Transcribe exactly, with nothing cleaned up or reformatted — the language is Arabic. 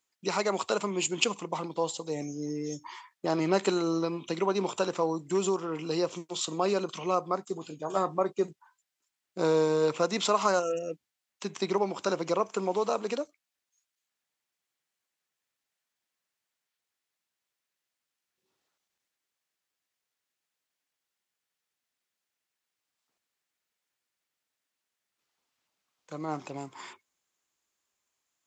دي حاجة مختلفة مش بنشوفها في البحر المتوسط يعني يعني هناك التجربة دي مختلفة، والجزر اللي هي في نص المية اللي بتروح لها بمركب وترجع لها بمركب. آه، فدي بصراحة ت- تجربة مختلفة. جربت الموضوع ده قبل كده؟ تمام تمام.